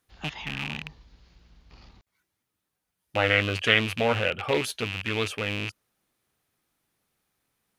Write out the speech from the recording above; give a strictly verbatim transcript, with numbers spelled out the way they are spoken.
of heroin. My name is James Moorhead, host of the Beulah Swings